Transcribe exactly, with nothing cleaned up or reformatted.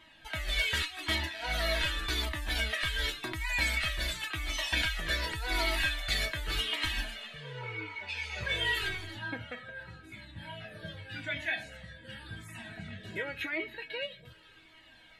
You want to train, Vicky?